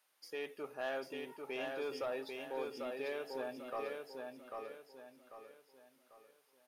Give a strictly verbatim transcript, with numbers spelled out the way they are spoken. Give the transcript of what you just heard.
said to have the painter's eyes for details and colors.